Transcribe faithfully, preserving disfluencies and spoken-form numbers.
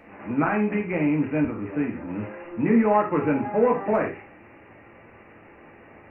ninety games into the season, New York was in fourth place